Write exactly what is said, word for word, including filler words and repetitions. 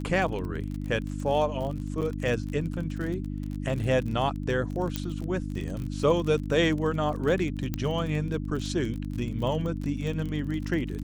cavalry had fought on foot as infantry, and had not their horses with them, so that they were not ready to join in the pursuit the moment the enemy retreated.